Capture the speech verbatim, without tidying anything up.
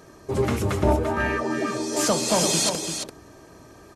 So funky.